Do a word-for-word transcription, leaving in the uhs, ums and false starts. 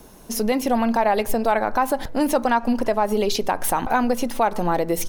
Studenții români care aleg să întoarcă acasă, însă până acum câteva zile și taxam. Am găsit foarte mare deschidere